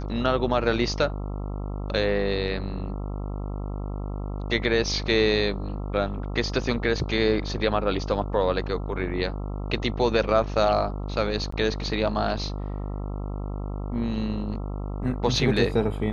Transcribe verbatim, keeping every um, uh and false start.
un algo más realista, eh, ¿qué crees que, en plan, qué situación crees que sería más realista o más probable que ocurriría? ¿Qué tipo de raza, sabes, crees que sería más mmm, posible?